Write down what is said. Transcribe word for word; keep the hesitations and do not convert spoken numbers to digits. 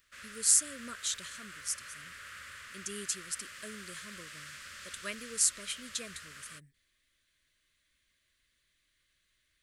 He was so much the humblest of them. Indeed, he was the only humble one, that Wendy was specially gentle with him.